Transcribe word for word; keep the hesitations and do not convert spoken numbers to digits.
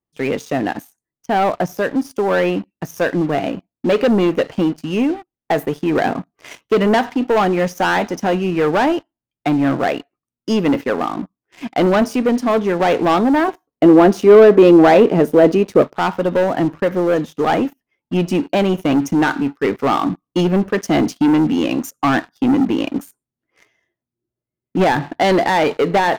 history has shown us. Tell a certain story a certain way. Make a move that paints you as the hero. Get enough people on your side to tell you you're right, and you're right, even if you're wrong. And once you've been told you're right long enough, and once your being right has led you to a profitable and privileged life, you do anything to not be proved wrong, even pretend human beings aren't human beings. Yeah, and I, that